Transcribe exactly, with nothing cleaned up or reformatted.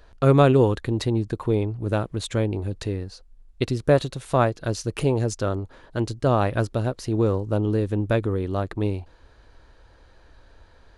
"O my lord," continued the queen, without restraining her tears, "it is better to fight as the king has done, and to die, as perhaps he will, than live in beggary like me."